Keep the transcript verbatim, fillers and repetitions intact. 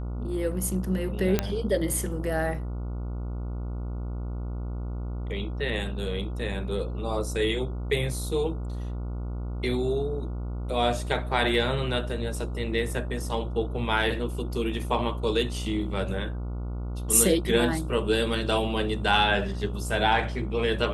E eu me sinto meio É, perdida nesse lugar. eu entendo, eu entendo. Nossa, eu penso, eu, eu acho que aquariano, né, tem essa tendência a pensar um pouco mais no futuro de forma coletiva, né? Tipo, nos Sei grandes demais. problemas da humanidade. Tipo, será que o planeta